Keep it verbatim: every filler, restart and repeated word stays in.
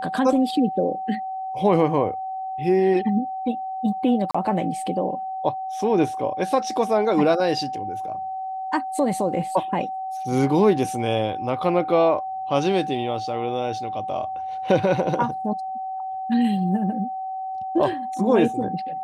完全に趣味と はいはいはい。へえ。言って言っていいのかわかんないんですけど、あ、そうですか。え、幸子さんがはい。占い師ってことですか？あ、そうです、そうです。あ、はい。すごいですね。なかなか初めて見ました、占い師の方。あ、もう、あ、すごいですね。あんまりそうですか。